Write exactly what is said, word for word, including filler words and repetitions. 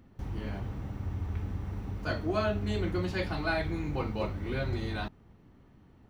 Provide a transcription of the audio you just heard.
yeah. แต่กูว่านี่มันก็ไม่ใช่ครั้งแรกที่มึงบ่นๆถึงเรื่องนี้นะ